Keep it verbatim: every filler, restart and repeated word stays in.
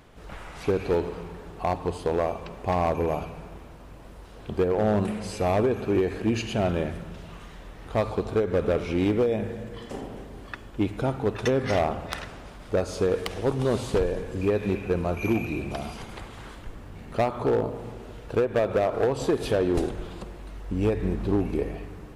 svetog apostola Pavla, gdje on savjetuje hrišćane kako treba da žive i kako treba da se odnose jedni prema drugima, kako treba da osjećaju jedni druge,